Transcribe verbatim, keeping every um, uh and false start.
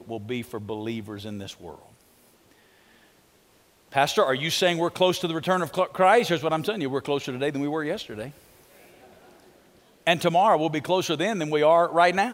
will be for believers in this world. Pastor, are you saying we're close to the return of Christ? Here's what I'm telling you. We're closer today than we were yesterday. And tomorrow we'll be closer then than we are right now.